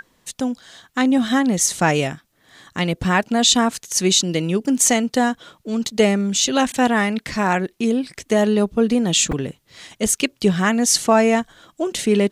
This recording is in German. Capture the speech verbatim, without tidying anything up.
Ein Johannisfeier, eine Partnerschaft zwischen dem Jugendcenter und dem Schülerverein Karl Ilk der Leopoldina-Schule. Es gibt Johannisfeuer und viele